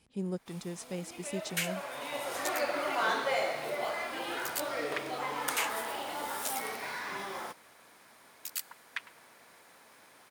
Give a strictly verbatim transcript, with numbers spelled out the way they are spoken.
He looked into his face beseechingly.